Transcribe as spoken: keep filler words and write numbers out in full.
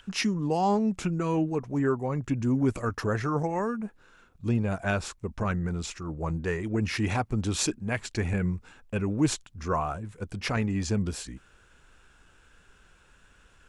"Don't you long to know what we are going to do with our treasure hoard?" Lena asked the Prime Minister one day when she happened to sit next to him at a whist drive at the Chinese embassy.